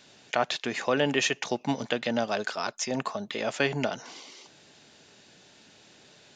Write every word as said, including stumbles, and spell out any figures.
Stadt durch holländische Truppen unter General Gratien konnte er verhindern.